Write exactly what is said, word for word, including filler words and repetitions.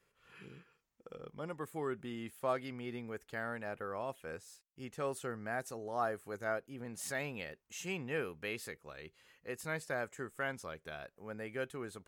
Uh, my number four would be Foggy meeting with Karen at her office. He tells her Matt's alive without even saying it. She knew, basically. It's nice to have true friends like that. When they go to his